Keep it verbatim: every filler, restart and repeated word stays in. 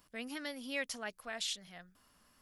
Bring him in here till I question him.